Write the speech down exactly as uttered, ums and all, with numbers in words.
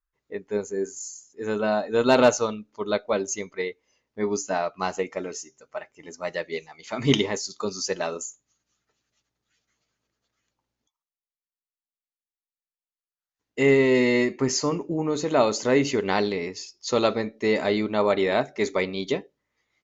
Entonces, esa es la, esa es la razón por la cual siempre me gusta más el calorcito, para que les vaya bien a mi familia sus- con sus helados. Eh, pues son unos helados tradicionales, solamente hay una variedad que es vainilla